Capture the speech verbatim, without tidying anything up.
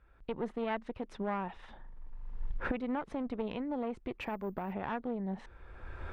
It was the advocate's wife, who did not seem to be in the least bit troubled by her ugliness.